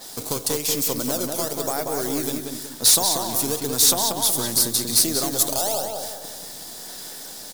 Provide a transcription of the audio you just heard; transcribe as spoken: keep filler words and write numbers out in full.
a quotation from another part of the Bible or even a song. If you look in the Psalms, for instance, you can see that almost all